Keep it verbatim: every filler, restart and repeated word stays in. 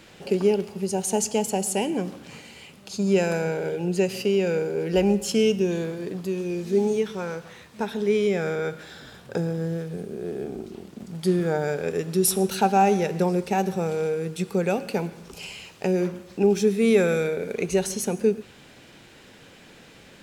Accueillir le professeur Saskia Sassen, qui euh, nous a fait euh, l'amitié de, de venir euh, parler euh, euh, de, euh, de son travail dans le cadre euh, du colloque. Euh, donc je vais, euh, exercice un peu